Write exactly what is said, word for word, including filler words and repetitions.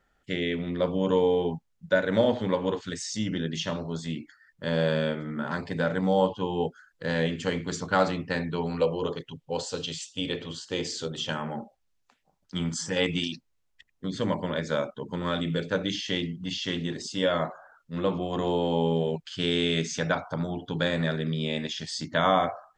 che un lavoro da remoto, un lavoro flessibile, diciamo così, ehm, anche da remoto, eh, in, cioè in questo caso intendo un lavoro che tu possa gestire tu stesso, diciamo, in sedi, insomma, con, esatto, con una libertà di, sceg- di scegliere sia un lavoro che si adatta molto bene alle mie necessità,